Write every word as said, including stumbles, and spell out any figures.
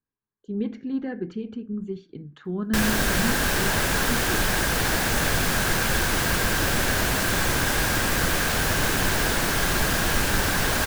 Die Mitglieder betätigen sich in Turnen, Tennis oder Physik.